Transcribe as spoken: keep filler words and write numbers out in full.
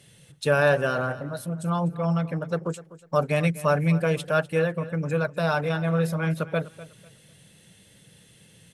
जाया जा रहा है। तो मैं सोच रहा हूँ क्यों ना कि मतलब कुछ ऑर्गेनिक फार्मिंग का स्टार्ट किया जाए, क्योंकि मुझे लगता है आगे आने वाले समय में सब पर